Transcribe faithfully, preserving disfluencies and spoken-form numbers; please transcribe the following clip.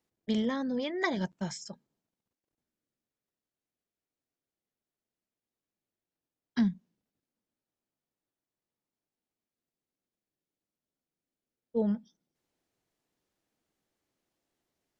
밀라노 옛날에 갔다 왔어. 응. 뭐,